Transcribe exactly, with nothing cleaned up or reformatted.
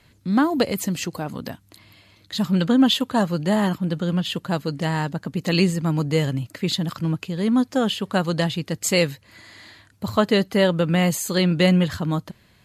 מהו בעצם שוק העבודה? כשאנחנו מדברים על שוק העבודה, אנחנו מדברים על שוק העבודה בקפיטליזם המודרני. כפי שאנחנו מכירים אותו, שוק העבודה שהתעצב פחות או יותר במאה ה-עשרים בין מלחמות